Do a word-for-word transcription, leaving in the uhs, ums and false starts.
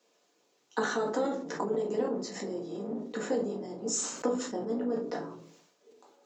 Axaṭer deg unagraw n tefragin tufa-d iman-is teṭṭef tama n wadda.